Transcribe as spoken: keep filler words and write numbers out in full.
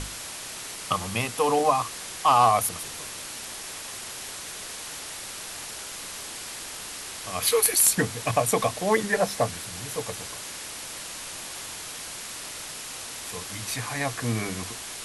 あの、メトロは、ああ、すいません。ああ、そうですよね。ああ、そうか、婚姻でらしたんですもんね。そうか、そうか。そう、いち早く